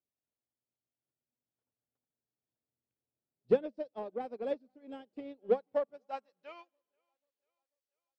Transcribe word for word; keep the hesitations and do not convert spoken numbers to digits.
Genesis, uh, rather Galatians three nineteen, what purpose does it do?